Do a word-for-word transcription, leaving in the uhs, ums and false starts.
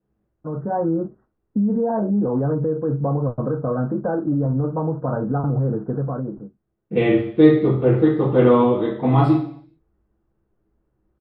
noche ahí, y de ahí, obviamente, pues vamos a un restaurante y tal, y de ahí nos vamos para Isla Mujeres, ¿qué te parece? Perfecto, perfecto, pero eh, ¿cómo así?